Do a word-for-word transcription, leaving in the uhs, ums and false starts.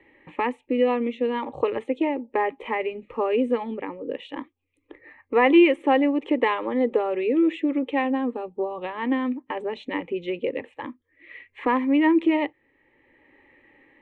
فصل بیدار می شدم. خلاصه که بدترین پاییز عمرم رو داشتم. ولی سالی بود که درمان دارویی رو شروع کردم و واقعا هم ازش نتیجه گرفتم. فهمیدم که